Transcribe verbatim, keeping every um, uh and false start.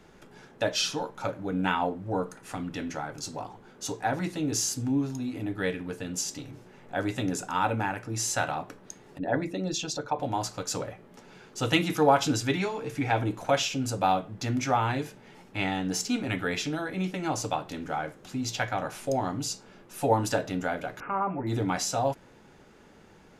that shortcut would now work from DimDrive as well. So everything is smoothly integrated within Steam. Everything is automatically set up, and everything is just a couple mouse clicks away. So thank you for watching this video. If you have any questions about DimDrive and the Steam integration or anything else about DimDrive, please check out our forums, forums dot dim drive dot com, where either myself